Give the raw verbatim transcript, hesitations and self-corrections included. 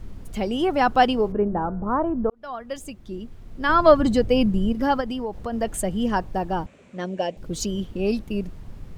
ಸ್ಥಳೀಯ ವ್ಯಾಪಾರಿ ಒಬ್ರಿಂದ ಭಾರಿ ದೊಡ್ಡ ಆರ್ಡರ್ ಸಿಕ್ಕಿ ನಾವ್ ಅವ್ರ ಜೊತೆ ದೀರ್ಘಾವಧಿ ಒಪ್ಪಂದಕ್ ಸಹಿ ಹಾಕ್ದಾಗ ನಮ್ಗಾದ್ ಖುಷಿ ಹೇಳ್ತೀರ್.